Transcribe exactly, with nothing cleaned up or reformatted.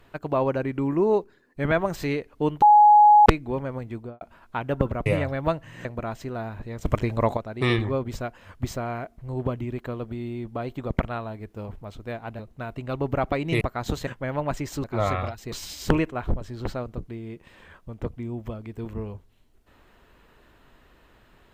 ke bawah dari dulu. Ya memang sih untuk gue memang juga ada beberapa yeah. yang memang yang berhasil lah, yang seperti ngerokok tadi hmm. gue bisa bisa ngubah diri ke lebih baik juga pernah lah gitu, maksudnya ada. Nah tinggal beberapa ini yeah. kasus yang memang masih sulit, kasus yang berhasil sulit lah, masih susah untuk di untuk diubah gitu bro.